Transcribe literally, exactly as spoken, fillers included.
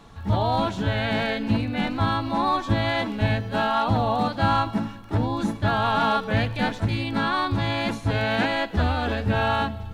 Oženi me, mamo, žene da odam, pusta bećarština ne se trga.